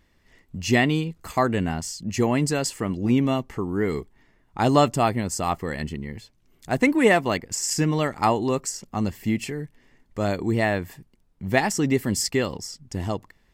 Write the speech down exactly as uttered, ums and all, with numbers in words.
Jenny Cardenas joins us from Lima, Peru. I love talking with software engineers. I think we have like similar outlooks on the future, but we have vastly different skills to help